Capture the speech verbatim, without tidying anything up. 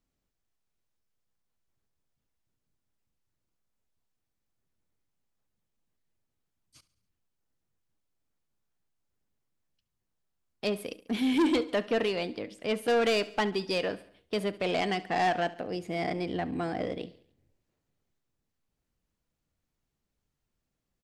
Ese, Tokyo Revengers. Es sobre pandilleros que se pelean a cada rato y se dan en la madre.